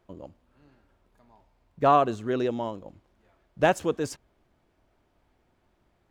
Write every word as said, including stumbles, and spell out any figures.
among them. Mm, come on. God is really among them. Yeah. That's what this